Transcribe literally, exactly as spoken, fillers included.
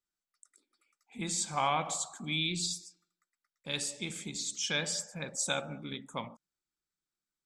His heart squeezed as if his chest had suddenly compressed.